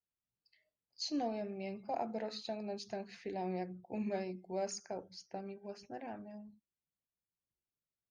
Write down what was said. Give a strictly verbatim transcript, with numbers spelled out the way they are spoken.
Odsunął ją miękko, aby rozciągnąć tę chwilę jak gumę, i głaskał ustami własne ramię.